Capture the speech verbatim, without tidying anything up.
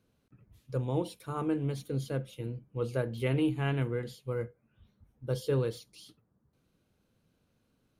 The most common misconception was that Jenny Hanivers were basilisks.